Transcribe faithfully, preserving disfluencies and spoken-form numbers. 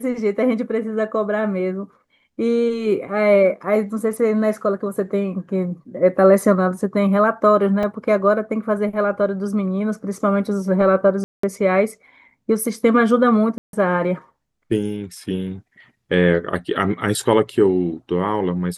desse jeito a gente precisa cobrar mesmo. E é, aí, não sei se na escola que você tem, que está lecionando, você tem relatórios, né? Porque agora tem que fazer relatório dos meninos, principalmente os relatórios especiais, e o sistema ajuda muito nessa área. Sim, sim. É, aqui, a, a escola que eu dou aula, uma